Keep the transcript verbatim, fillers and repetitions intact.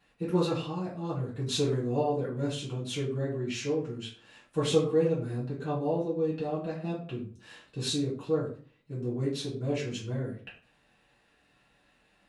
It was a high honor, considering all that rested on Sir Gregory's shoulders, for so great a man to come all the way down to Hampton to see a clerk in the Weights and Measures married.